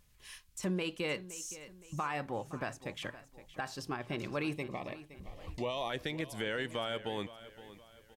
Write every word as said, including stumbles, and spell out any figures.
to make it, to make it viable for Best Picture. That's just my opinion. What do you think about it? Well, I think it's very viable and